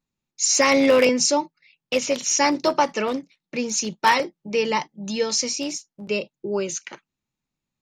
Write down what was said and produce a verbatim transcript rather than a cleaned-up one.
San Lorenzo es el santo patrón principal de la diócesis de Huesca.